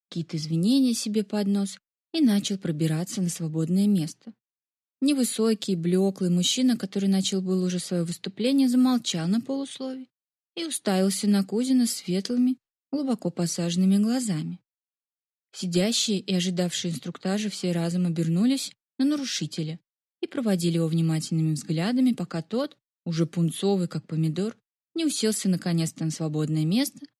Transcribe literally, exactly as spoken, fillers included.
какие-то извинения себе под нос и начал пробираться на свободное место. Невысокий, блеклый мужчина, который начал было уже свое выступление, замолчал на полуслове и уставился на Кузина светлыми, глубоко посаженными глазами. Сидящие и ожидавшие инструктажа все разом обернулись на нарушителя и проводили его внимательными взглядами, пока тот, уже пунцовый, как помидор, не уселся наконец-то на свободное место